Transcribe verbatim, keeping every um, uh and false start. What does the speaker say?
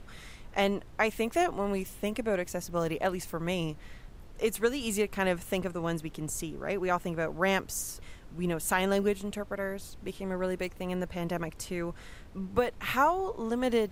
And I think that when we think about accessibility, at least for me, it's really easy to kind of think of the ones we can see, right? We all think about ramps. We know sign language interpreters became a really big thing in the pandemic too. But how limited